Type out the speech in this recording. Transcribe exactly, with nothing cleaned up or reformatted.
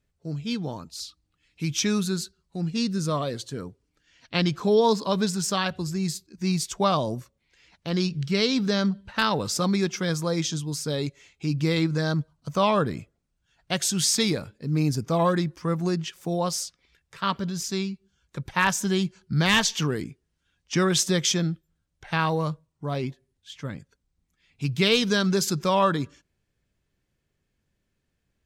whom he wants. He chooses whom he desires to. And he calls of his disciples these, these twelve, and he gave them power. Some of your translations will say he gave them authority. Exousia, it means authority, privilege, force, competency, capacity, mastery, jurisdiction, power, right, strength. He gave them this authority